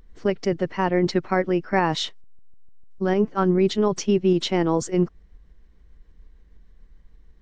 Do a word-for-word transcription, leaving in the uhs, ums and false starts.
flicked the pattern to partly crash. Length on regional T V channels in